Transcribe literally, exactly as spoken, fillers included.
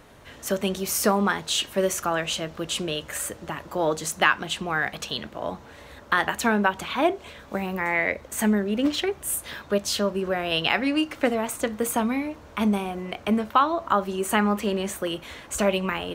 So thank you so much for the scholarship, which makes that goal just that much more attainable. Uh, that's where I'm about to head, wearing our summer reading shirts, which we'll be wearing every week for the rest of the summer. And then in the fall, I'll be simultaneously starting my